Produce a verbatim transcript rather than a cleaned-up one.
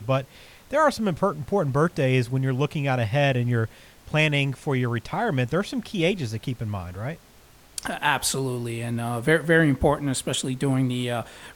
But there are some important, important birthdays when you're looking out ahead and you're planning for your retirement. There are some key ages to keep in mind, right? Absolutely, and uh, very, very important, especially during the uh,